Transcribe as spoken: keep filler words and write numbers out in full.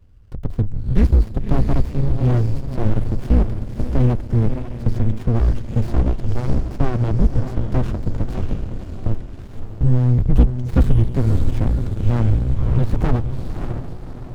Бізнес, тобто операційні цифри, те, як ти це відчуваєш, це майбутнє, це те, що ти працюєш. Тут все суб'єктивно звичайно. Я не цікаво